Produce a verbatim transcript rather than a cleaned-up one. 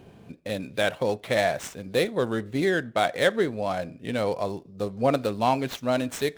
and that whole cast, and they were revered by everyone. You know, uh, the one of the longest running sit-